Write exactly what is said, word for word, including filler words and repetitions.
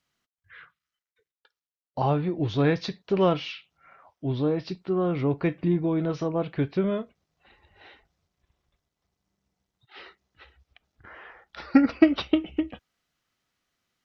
Abi uzaya çıktılar. Uzaya çıktılar. Rocket League oynasalar kötü mü?